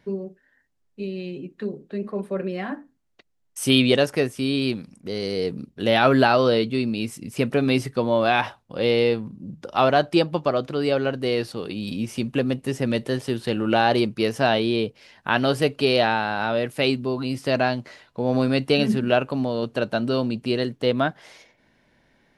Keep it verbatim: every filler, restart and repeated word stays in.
tu, y, y tu, tu inconformidad. Si vieras que sí, eh, le he hablado de ello y me, dice- siempre me dice como, ah, eh, habrá tiempo para otro día hablar de eso y, y simplemente se mete en su celular y empieza ahí eh, a no sé qué, a, a ver Facebook, Instagram, como muy metida en el celular, como tratando de omitir el tema.